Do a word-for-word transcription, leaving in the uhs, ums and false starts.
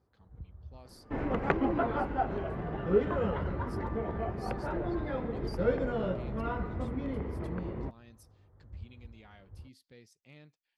Company Plus. Clients competing in the IoT space, and